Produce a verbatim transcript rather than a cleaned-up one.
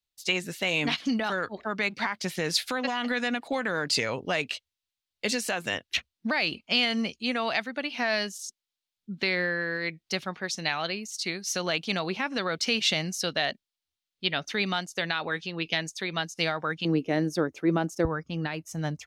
stays the same no. for, for big practices for longer than a quarter or two. Like, it just doesn't. Right. And, you know, everybody has their different personalities too. So like, you know, we have the rotation so that, you know, three months they're not working weekends, three months they are working weekends, or three months they're working nights, and then th-